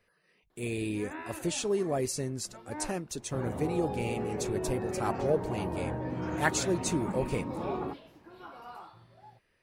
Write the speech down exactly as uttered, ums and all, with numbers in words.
a officially licensed attempt to turn a video game into a tabletop role-playing game. Actually, two. Okay.